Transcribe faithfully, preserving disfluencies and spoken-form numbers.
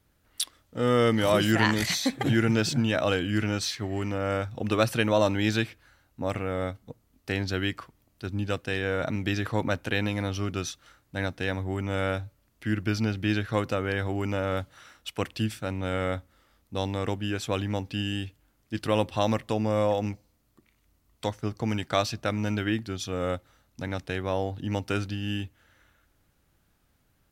Um, ja, Juren is, Juren is, niet, allee, Juren is gewoon uh, op de wedstrijd wel aanwezig, maar uh, tijdens de week, het is niet dat hij uh, hem bezighoudt met trainingen en zo, dus ik denk dat hij hem gewoon uh, puur business bezighoudt en wij gewoon uh, sportief. En uh, dan uh, Robbie is wel iemand die, die er wel op hamert om, uh, om toch veel communicatie te hebben in de week, dus uh, ik denk dat hij wel iemand is die